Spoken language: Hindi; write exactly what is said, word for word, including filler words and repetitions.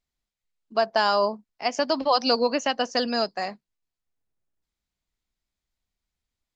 बताओ। ऐसा तो बहुत लोगों के साथ असल में होता है।